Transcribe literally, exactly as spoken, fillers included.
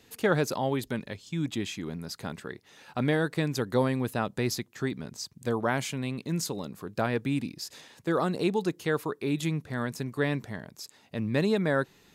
Healthcare has always been a huge issue in this country. Americans are going without basic treatments. They're rationing insulin for diabetes. They're unable to care for aging parents and grandparents. And many Americans